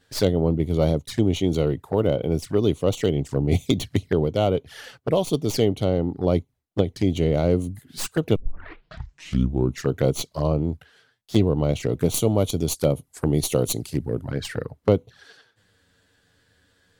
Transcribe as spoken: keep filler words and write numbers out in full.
second one because I have two machines I record at, and it's really frustrating for me to be here without it. But also at the same time, like like T J, I've scripted keyboard shortcuts on Keyboard Maestro because so much of this stuff for me starts in Keyboard Maestro. But